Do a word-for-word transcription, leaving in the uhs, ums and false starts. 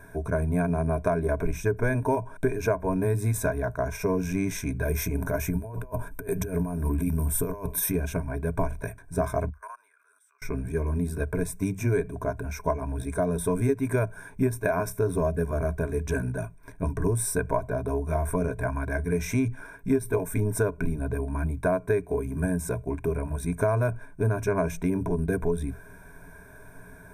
Ucrainiana Natalia Priștepenko, pe japonezii Sayaka Shoji și Daishim Kashimoto, pe germanul Linus Roth și așa mai departe. Zahar Bron, un violonist de prestigiu educat în școala muzicală sovietică, este astăzi o adevărată legendă. În plus, se poate adăuga fără teama de a greși, este o ființă plină de umanitate, cu o imensă cultură muzicală, în același timp un depozit